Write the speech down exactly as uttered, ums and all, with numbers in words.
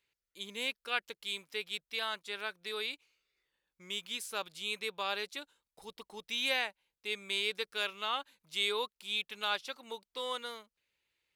इ'नें घट्ट कीमतें गी ध्याना च रखदे होई, मिगी सब्जियें दे बारे च खुतखुती ऐ ते मेद करनां जे ओह् कीटनाशक मुक्त होन।